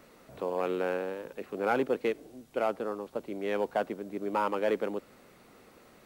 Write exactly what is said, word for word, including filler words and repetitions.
Al, ai funerali, perché tra l'altro erano stati i miei avvocati per dirmi ma magari per